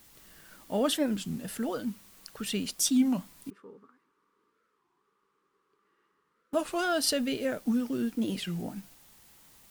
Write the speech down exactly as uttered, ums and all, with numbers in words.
Oversvømmelsen af floden kunne ses timer i forvejen. Hvorfor servere udryddet næsehorn?